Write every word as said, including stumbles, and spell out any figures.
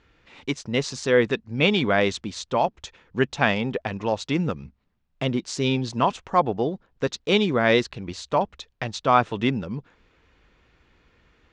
It's necessary that many rays be stopped, retained, and lost in them, and it seems not probable that any rays can be stopped and stifled in them